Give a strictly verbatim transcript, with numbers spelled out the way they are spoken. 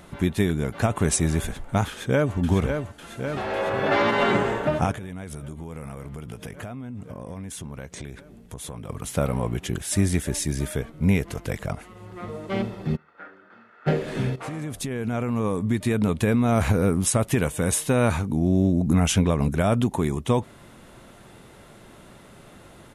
Pitaju ga, kako je Sizife? Ah, evo, gore. Evo, evo. A kad je najzad ugurao na vrh brda taj kamen, oni su mu rekli, po svom dobro starom običaju, Sizife, Sizife, nije to taj kamen. Sizif će naravno biti jedna od tema satira festa u našem glavnom gradu koji je u toku.